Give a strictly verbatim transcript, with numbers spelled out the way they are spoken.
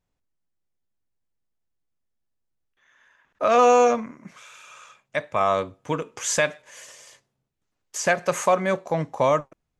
É epá, por, por cer- de certa forma eu concordo,